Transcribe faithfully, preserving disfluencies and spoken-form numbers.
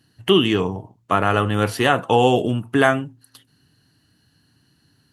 estudio para la universidad o un plan